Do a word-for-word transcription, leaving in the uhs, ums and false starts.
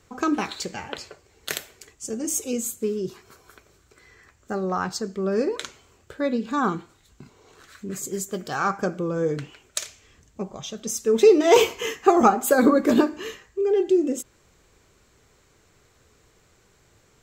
I'll come back to that. So this is the, the lighter blue. Pretty, huh? This is the darker blue. Oh gosh, I've just spilled in there. All right, so we're gonna, I'm gonna do this.